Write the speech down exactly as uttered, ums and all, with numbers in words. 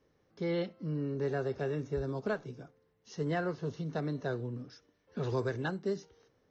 que de la decadencia democrática. Señalo sucintamente algunos. Los gobernantes